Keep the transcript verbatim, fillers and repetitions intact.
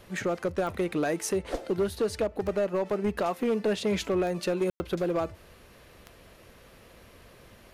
शुरुआत करते हैं आपके एक लाइक से। तो दोस्तों इसके आपको पता है रॉ पर भी काफ़ी इंटरेस्टिंग स्टोरी लाइन चल रही है। सबसे पहले बात